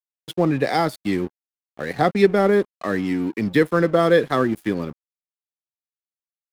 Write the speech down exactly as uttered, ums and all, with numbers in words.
just wanted to ask you, are you happy about it? Are you indifferent about it? How are you feeling?